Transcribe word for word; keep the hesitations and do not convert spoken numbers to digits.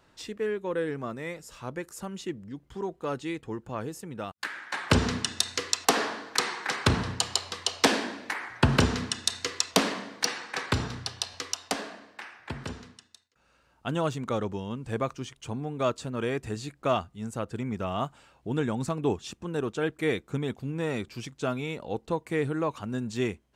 십 일 거래일 만에 사백삼십육 퍼센트까지 돌파했습니다. 안녕하십니까 여러분, 대박주식 전문가 채널의 대식가 인사드립니다. 오늘 영상도 십 분 내로 짧게 금일 국내 주식장이 어떻게 흘러갔는지